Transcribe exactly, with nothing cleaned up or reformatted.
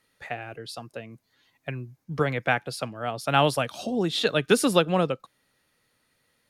pad or something and bring it back to somewhere else. And I was like, holy shit, like this is like one of the